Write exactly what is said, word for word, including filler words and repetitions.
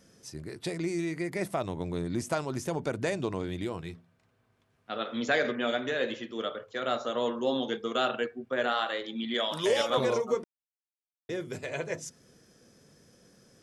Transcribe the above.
Sì, cioè, li, che, che fanno con quelli? Li stiamo, li stiamo perdendo nove milioni? Allora, mi sa che dobbiamo cambiare dicitura, perché ora sarò l'uomo che dovrà recuperare i milioni. L'uomo che recupera... È vero, adesso...